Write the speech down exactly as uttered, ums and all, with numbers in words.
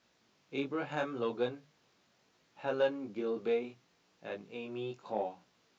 Abraham Logan, Helen Gilbey and Amy Khor.